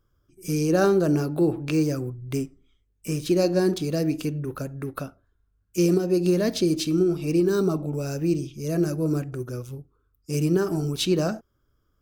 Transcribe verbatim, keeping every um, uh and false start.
era nga nago geeyawudde ekiraga nti erabika eddukadduka. Emabega era kye kimu erina amagulu abiri era nago maddugavu. Erina omukira